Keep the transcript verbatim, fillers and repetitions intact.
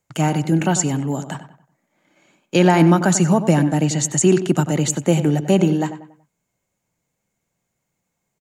käärityn rasian luota. Eläin makasi hopeanvärisestä silkkipaperista tehdyllä pedillä,